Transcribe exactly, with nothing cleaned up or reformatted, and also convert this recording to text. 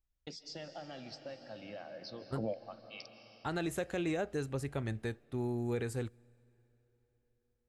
es ser analista de calidad? Eso Ah, como a qué. Analista de calidad es básicamente tú eres el